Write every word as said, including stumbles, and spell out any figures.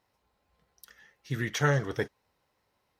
He returned with a